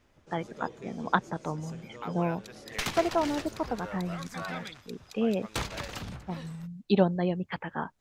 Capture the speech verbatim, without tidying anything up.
たりとかっていうのもあったと思うんですけど、それと同じことがタイムズで起きていて、あのいろんな読み方が